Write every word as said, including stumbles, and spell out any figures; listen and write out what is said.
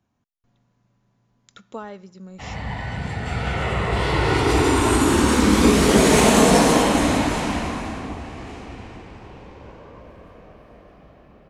Тупая, видимо, еще.